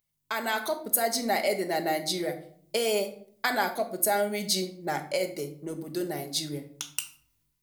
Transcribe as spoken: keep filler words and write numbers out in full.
A na-akọpụta ji na ede na Naịjirịa? Ee, a na-akọpụta nri ji na ede n'obodo Naịjirịa.